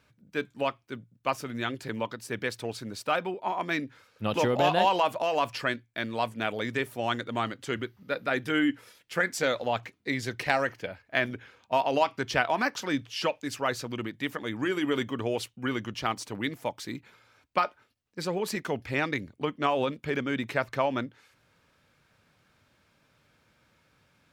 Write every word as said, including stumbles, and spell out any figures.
that like the Busselton Young team, like it's their best horse in the stable. I mean, not look, sure about I, that. I love, I love Trent and love Natalie. They're flying at the moment too, but they do. Trent's a, like he's a character, and I, I like the chat. I'm actually shopped this race a little bit differently. Really, really good horse, really good chance to win, Foxy. But there's a horse here called Pounding. Luke Nolan, Peter Moody, Kath Coleman.